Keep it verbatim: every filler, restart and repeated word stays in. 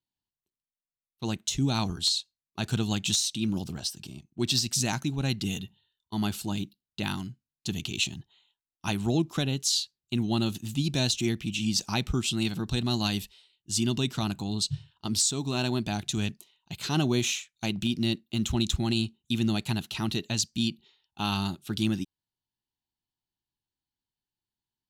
for like two hours. I could have like just steamrolled the rest of the game, which is exactly what I did on my flight down to vacation. I rolled credits in one of the best J R P Gs I personally have ever played in my life, Xenoblade Chronicles. I'm so glad I went back to it. I kind of wish I'd beaten it in twenty twenty, even though I kind of count it as beat uh, for Game of the